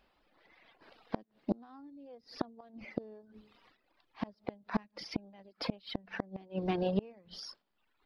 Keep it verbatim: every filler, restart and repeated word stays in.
But Malini is someone who has been practicing meditation for many, many years.